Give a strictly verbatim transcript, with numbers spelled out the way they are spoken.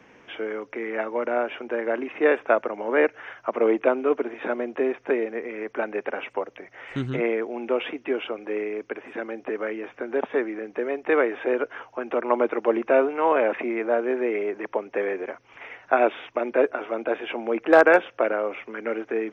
é o que agora a Xunta de Galicia está a promover, aproveitando precisamente este eh, plan de transporte. Uh-huh. Eh, un dos sitios onde precisamente vai extenderse, evidentemente, vai ser o entorno metropolitano e a cidade de, de Pontevedra. As, vanta- as vantaxes son moi claras para os menores de